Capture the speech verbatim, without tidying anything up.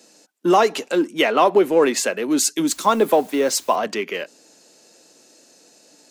like uh, yeah, like we've already said, it was it was kind of obvious, but I dig it.